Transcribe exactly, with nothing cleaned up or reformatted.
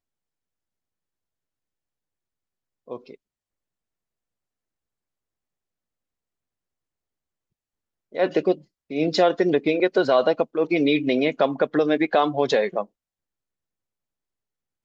Okay. यार देखो, तीन चार दिन रुकेंगे तो ज्यादा कपड़ों की नीड नहीं है, कम कपड़ों में भी काम हो जाएगा।